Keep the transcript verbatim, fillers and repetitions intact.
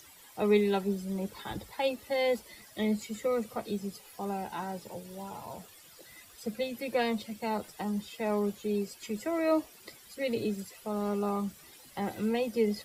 I really love using the patterned papers, and the tutorial is quite easy to follow as well. So please do go and check out um, Cheryl G's tutorial. It's really easy to follow along. Uh, I may do this